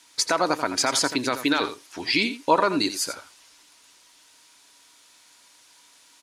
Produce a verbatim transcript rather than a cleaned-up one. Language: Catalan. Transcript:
Estava a defensar-se fins al final, fugir o rendir-se.